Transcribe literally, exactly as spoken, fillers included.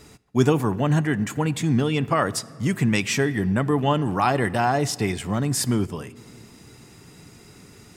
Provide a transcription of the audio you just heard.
With over one hundred twenty-two million parts, you can make sure your number one ride or die stays running smoothly.